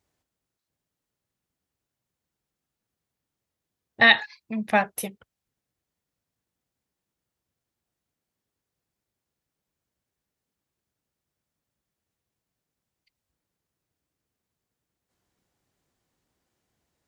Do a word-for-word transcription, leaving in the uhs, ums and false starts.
Eh, infatti.